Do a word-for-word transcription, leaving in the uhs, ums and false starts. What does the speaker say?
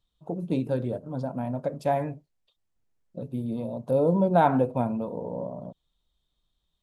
cũng tùy thời điểm mà dạo này nó cạnh tranh. Bởi vì tớ mới làm được khoảng độ